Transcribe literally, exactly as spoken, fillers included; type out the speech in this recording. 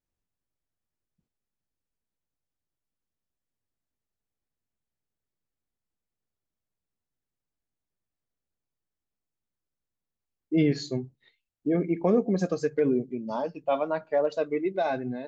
Isso. E, eu- e quando eu comecei a torcer pelo United, estava naquela estabilidade, né?